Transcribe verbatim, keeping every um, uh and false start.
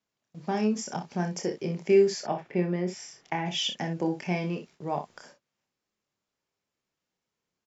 Vines are planted in fields of pumice ash and volcanic rock